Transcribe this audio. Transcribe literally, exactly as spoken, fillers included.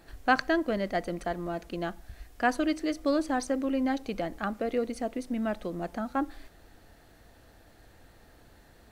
ვახტანგ გვენეტაძემ წარმოადგინა. გასული წლის ბოლოს არსებული ნაშთიდან ამ პერიოდისათვის მიმართულ მათანხამ